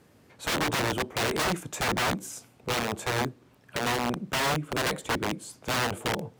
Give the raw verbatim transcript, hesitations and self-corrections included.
So what we'll do is we'll play E for two beats, one and two, and then B for the next two beats, three and four.